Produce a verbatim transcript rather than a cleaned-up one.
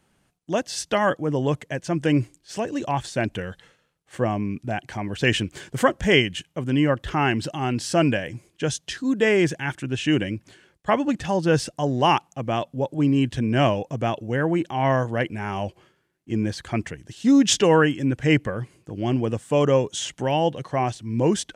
let's start with a look at something slightly off-center from that conversation. The front page of the New York Times on Sunday, just two days after the shooting, probably tells us a lot about what we need to know about where we are right now in this country. The huge story in the paper, the one with a photo sprawled across most